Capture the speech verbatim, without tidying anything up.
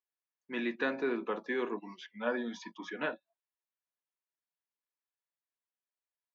Militante del Partido Revolucionario Institucional.